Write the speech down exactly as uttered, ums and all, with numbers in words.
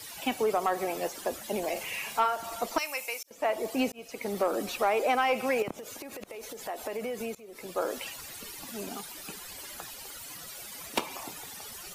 I can't believe I'm arguing this, but anyway, uh, a plane wave basis set, it's easy to converge, right? And I agree, it's a stupid basis set, but it is easy to converge, you know.